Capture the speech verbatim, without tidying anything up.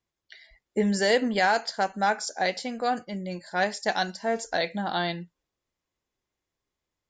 Im selben Jahr trat Max Eitingon in den Kreis der Anteilseigner ein.